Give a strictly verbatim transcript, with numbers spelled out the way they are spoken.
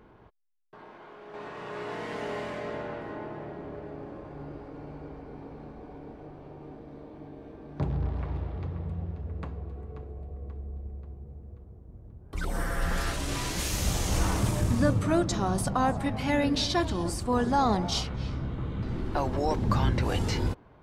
The Protoss are preparing shuttles for launch. A warp conduit.